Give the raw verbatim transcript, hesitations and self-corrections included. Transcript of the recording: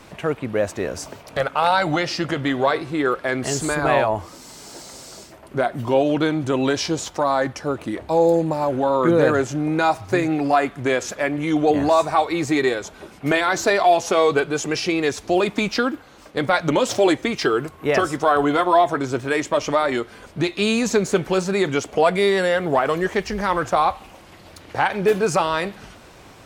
turkey breast is. And I wish you could be right here and, and smell, smell that golden, delicious fried turkey. Oh my word, Good. There is nothing like this, and you will yes. love how easy it is. May I say also that this machine is fully featured. In fact, the most fully featured yes. turkey fryer we've ever offered is a Today's Special Value. The ease and simplicity of just plugging it in right on your kitchen countertop. Patented design.